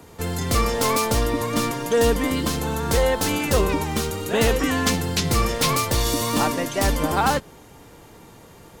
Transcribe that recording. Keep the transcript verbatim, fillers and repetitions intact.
Baby, baby, oh, baby, I bet that's hard.